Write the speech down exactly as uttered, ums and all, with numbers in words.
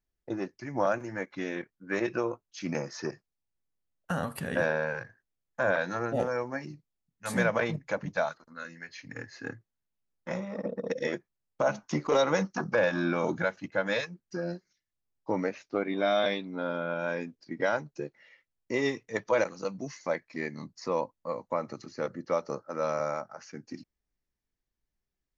ed è il primo anime che vedo cinese. Ah, ok. Eh, eh, non, non Eh, avevo mai, non mi sì. era mai capitato un anime cinese. È, è particolarmente bello graficamente, come storyline, eh, è intrigante. E, e poi la cosa buffa è che non so, eh, quanto tu sia abituato ad- a, a sentire